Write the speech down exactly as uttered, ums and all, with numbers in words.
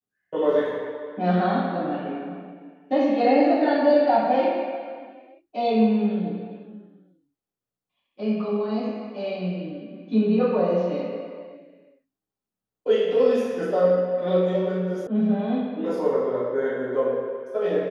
lo más rico. Ajá, lo más rico. Entonces, si quieres ese plan del café, en, en cómo es, en Quindío puede ser. Oye, tú dices que están relativamente Ujú. unas horas, ¿verdad? De, de todo. Está bien.